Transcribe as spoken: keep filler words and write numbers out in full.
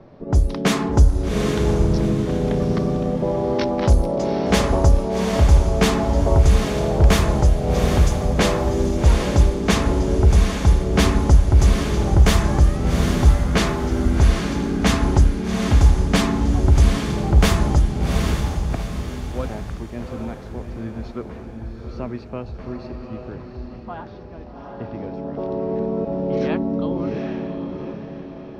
Savvy's first three sixty free. If he goes free. Yeah, go on.